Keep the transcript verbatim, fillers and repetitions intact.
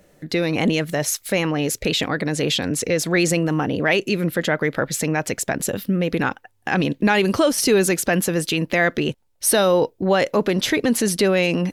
doing any of this, families, patient organizations, is raising the money, right? Even for drug repurposing, that's expensive. Maybe not, I mean, not even close to as expensive as gene therapy. So what Open Treatments is doing